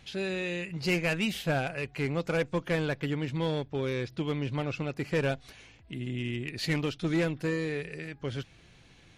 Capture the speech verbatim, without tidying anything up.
eh, llegadiza eh, que en otra época en la que yo mismo pues tuve en mis manos una tijera y siendo estudiante eh, pues